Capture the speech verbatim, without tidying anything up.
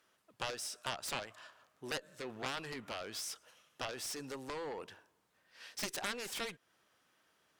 boast, uh, sorry, let the one who boasts boast in the Lord. See, it's only through